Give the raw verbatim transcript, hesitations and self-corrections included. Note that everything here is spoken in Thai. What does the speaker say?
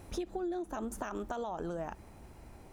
พี่พูดเรื่องซ้ำๆตลอดเลยอะ